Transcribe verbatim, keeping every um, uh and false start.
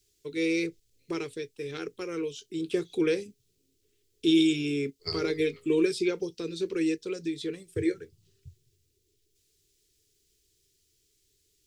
Creo que es para festejar para los hinchas culés y ah, para que el club le siga apostando ese proyecto en las divisiones inferiores.